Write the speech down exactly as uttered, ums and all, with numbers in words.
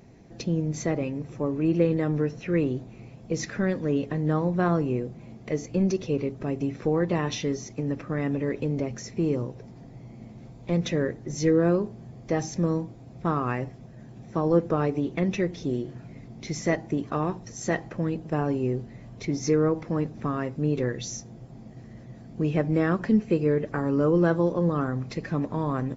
setting for relay number three is currently a null value as indicated by the four dashes in the parameter index field. Enter zero decimal five followed by the Enter key to set the off set point value to zero point five meters. We have now configured our low-level alarm to come on